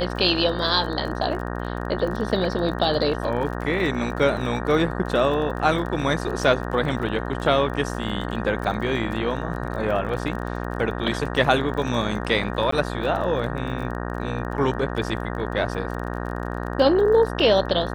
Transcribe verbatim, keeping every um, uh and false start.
es qué idioma hablan, ¿sabes? Entonces se me hace muy padre eso. Ok, nunca, nunca había escuchado algo como eso. O sea, por ejemplo, yo he escuchado que si intercambio de idioma o algo así, pero tú dices que es algo como en que en toda la ciudad o es un, un club específico que hace eso. Son unos que otros.